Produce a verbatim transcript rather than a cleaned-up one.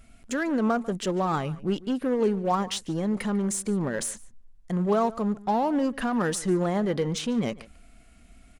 During the month of July, we eagerly watched the incoming steamers and welcomed all newcomers who landed in Chinook.